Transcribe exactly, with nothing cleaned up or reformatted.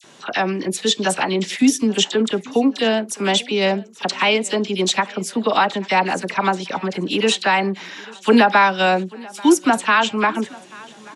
ähm, inzwischen, dass an den Füßen bestimmte Punkte zum Beispiel verteilt sind, die den Chakren zugeordnet werden. Also kann man sich auch mit den Edelsteinen wunderbare Fußmassagen machen.